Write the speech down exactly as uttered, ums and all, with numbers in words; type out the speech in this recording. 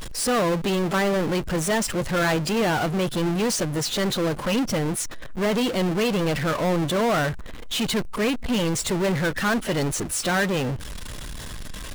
So, being violently possessed with her idea of making use of this gentle acquaintance, ready and waiting at her own door, she took great pains to win her confidence at starting.